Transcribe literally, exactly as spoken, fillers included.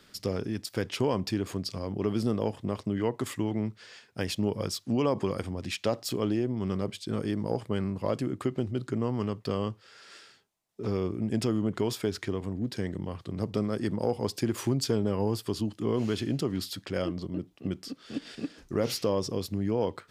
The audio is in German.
da jetzt Fat Joe am Telefon zu haben. Oder wir sind dann auch nach New York geflogen, eigentlich nur als Urlaub oder einfach mal die Stadt zu erleben. Und dann habe ich da eben auch mein Radio-Equipment mitgenommen und habe da äh, ein Interview mit Ghostface Killah von Wu-Tang gemacht und habe dann eben auch aus Telefonzellen heraus versucht, irgendwelche Interviews zu klären, so mit, mit Rapstars aus New York.